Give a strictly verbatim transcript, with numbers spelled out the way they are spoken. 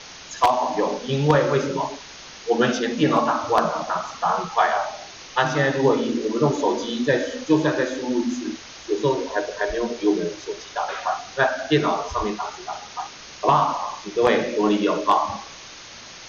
超好用，因为为什么？我们以前电脑打惯啊，打字打很快啊。那、啊、现在如果以我们用手机在，就算在输入字，有时候还还没有比我们手机打得快，在电脑上面打字打得快，好不好？请各位多利用哈。